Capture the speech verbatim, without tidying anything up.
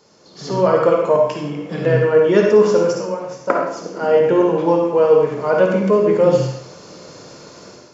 So I got cocky, and then when year two semester one starts, I don't work well with other people because